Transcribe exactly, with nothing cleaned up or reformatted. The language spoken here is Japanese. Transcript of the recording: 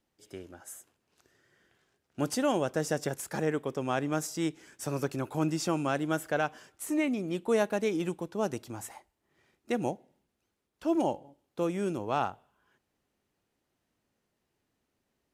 きています。もちろん私たちは疲れることもありますし、その時のコンディションもありますから、常ににこやかでいることはできません。でも、友というのは、